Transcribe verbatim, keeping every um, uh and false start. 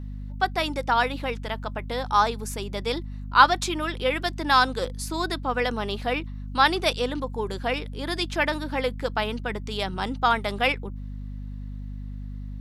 முப்பத்தைந்து தாழிகள் திறக்கப்பட்டு ஆய்வு செய்ததில் அவற்றினுள் எழுபத்து நான்கு சூது பவளமணிகள், மனித எலும்புக்கூடுகள், இறுதிச் சடங்குகளுக்கு பயன்படுத்திய மண்பாண்டங்கள்